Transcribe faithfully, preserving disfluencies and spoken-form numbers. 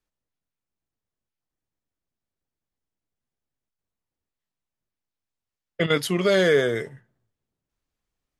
En el sur de...